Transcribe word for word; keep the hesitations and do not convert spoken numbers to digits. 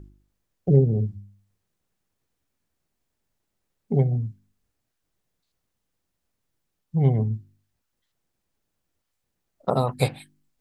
Ừ. Ừ. Ừ. Ok.